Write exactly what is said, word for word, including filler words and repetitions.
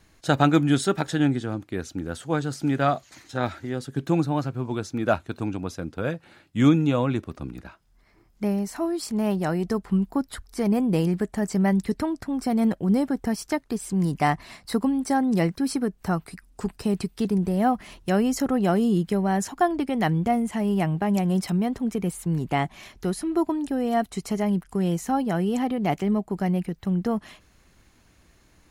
자, 방금 뉴스 박찬영 기자와 함께했습니다. 수고하셨습니다. 자, 이어서 교통 상황 살펴보겠습니다. 교통정보센터의 윤여울 리포터입니다. 네, 서울 시내 여의도 봄꽃 축제는 내일부터지만 교통통제는 오늘부터 시작됐습니다. 조금 전 열두 시부터 국회 뒷길인데요. 여의소로 여의 이 교와 서강대교 남단 사이 양방향이 전면 통제됐습니다. 또 순복음교회 앞 주차장 입구에서 여의 하류 나들목 구간의 교통도